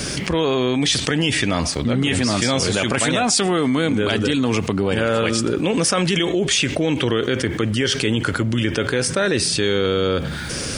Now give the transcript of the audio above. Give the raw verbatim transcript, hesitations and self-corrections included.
Про, мы сейчас про нефинансовую. Да, не финансовую, да. Про понятно. Финансовую мы да, отдельно да. уже поговорим. А, ну, на самом деле, общие контуры этой поддержки, они как и были, так и остались.